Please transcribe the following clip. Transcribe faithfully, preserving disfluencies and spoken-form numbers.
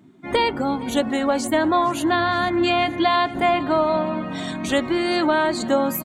Tego, że byłaś zamożna, nie dlatego, że byłaś do